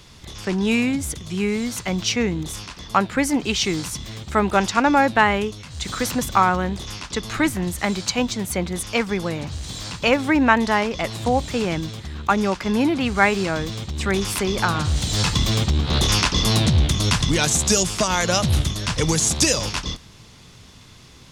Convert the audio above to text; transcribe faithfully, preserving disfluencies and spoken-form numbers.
For news, views and tunes on prison issues from Guantanamo Bay to Christmas Island to prisons and detention centres everywhere, every Monday at four p m on your community radio three C R. We are still fired up and we're still